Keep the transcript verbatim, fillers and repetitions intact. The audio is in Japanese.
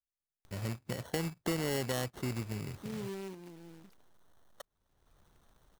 本当、本当のオーバーツーリズムですね。うん